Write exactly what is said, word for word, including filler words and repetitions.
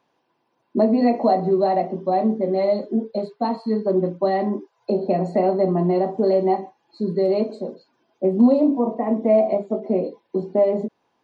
más bien a coadyuvar a que puedan tener espacios donde puedan ejercer de manera plena sus derechos. Es muy importante esto que ustedes